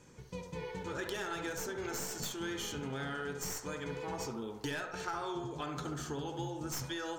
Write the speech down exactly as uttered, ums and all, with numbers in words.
But again, I guess I'm in a situation where it's, like, impossible. Get how uncontrollable this feels?